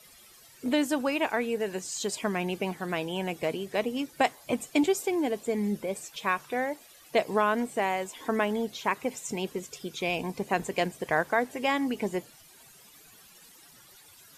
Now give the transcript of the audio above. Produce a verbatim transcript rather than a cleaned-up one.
There's a way to argue that this is just Hermione being Hermione and a goody-goody, but it's interesting that it's in this chapter that Ron says, Hermione, check if Snape is teaching Defense Against the Dark Arts again, because if